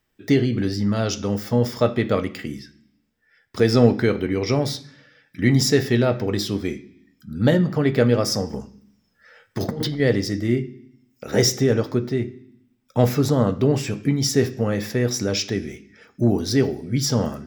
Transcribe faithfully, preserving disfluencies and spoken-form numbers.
terribles images d'enfants frappés par les crises. Présent au cœur de l'urgence, l'UNICEF est là pour les sauver, même quand les caméras s'en vont. Pour continuer à les aider, restez à leur côté, en faisant un don sur unicef point fr slash tv ou au zéro huit cent un